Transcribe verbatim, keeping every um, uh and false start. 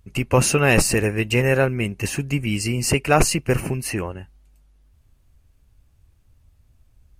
I punti possono essere generalmente suddivisi in sei classi per funzione.